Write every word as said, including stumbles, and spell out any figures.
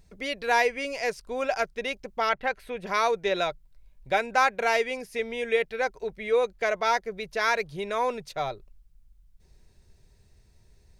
UP driving school अतिरिक्त पाठक सुझाव देलक, गंदा ड्राइविंग सिम्युलेटरक उपयोग करबाक विचार घिनौन छल।